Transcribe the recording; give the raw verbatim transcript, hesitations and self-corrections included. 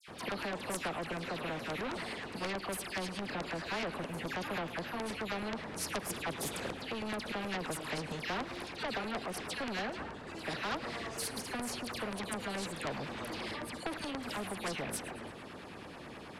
Trochę poza obręb laboratorium, bo jako wskaźnika pH, jako indikatora pH używamy stopu statycznych, czyli naturalnego wskaźnika. Badamy odczynę pH substancji, którą można znaleźć w domu, w kuchni albo w łazience.